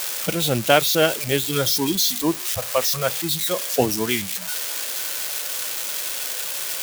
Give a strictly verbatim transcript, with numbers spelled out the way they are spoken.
presentar-se més d'una sol·licitud per persona física o jurídica.